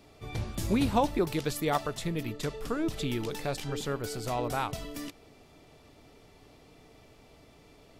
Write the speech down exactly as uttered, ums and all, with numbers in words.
We hope you'll give us the opportunity to prove to you what customer service is all about.